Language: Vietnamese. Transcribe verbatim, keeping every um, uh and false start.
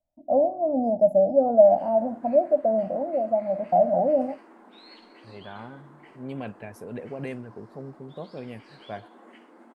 Uống nhiều trà sữa vô là ai không biết, cái tôi uống vô xong rồi tôi khỏi ngủ luôn á. Thì đó, nhưng mà trà sữa để qua đêm là cũng không không tốt đâu nha. Và